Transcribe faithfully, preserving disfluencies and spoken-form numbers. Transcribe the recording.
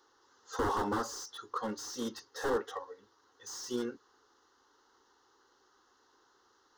For Hamas to concede territory is seen